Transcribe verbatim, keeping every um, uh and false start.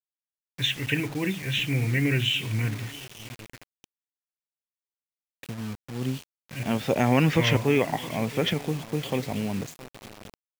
اسم فيلم كوري اسمه ميموريز اوف ميردر. فيلم كوري؟ انا بف... هو انا ما بتفرجش على كوري، ما بتفرجش على كوري خالص عموما، بس